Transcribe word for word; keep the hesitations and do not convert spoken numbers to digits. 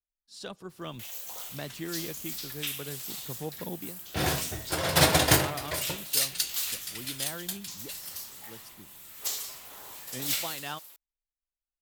suffer from materia phobia? I don't think so. Will you marry me? Yes. Let's do it. And you find out